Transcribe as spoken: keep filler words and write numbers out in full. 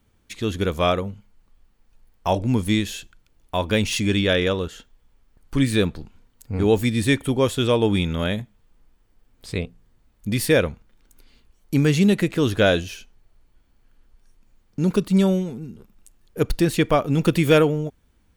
que eles gravaram, alguma vez alguém chegaria a elas? Por exemplo, hum. eu ouvi dizer que tu gostas de Halloween, não é? Sim. Disseram. Imagina que aqueles gajos nunca tinham apetência para, nunca tiveram